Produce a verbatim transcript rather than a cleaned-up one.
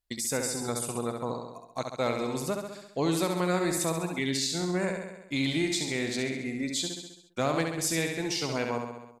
bilgisayar simülasyonlarına falan aktardığımızda. O yüzden ben abi insanlığın gelişimi ve iyiliği için, geleceği iyiliği için devam etmesi gerektiğini düşünüyorum hayvan